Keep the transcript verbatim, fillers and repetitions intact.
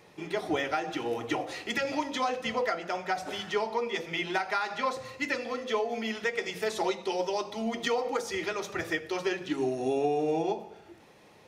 que juega al yo-yo. Y tengo un yo altivo que habita un castillo con diez mil lacayos. Y tengo un yo humilde que dice soy todo tuyo, pues sigue los preceptos del yo.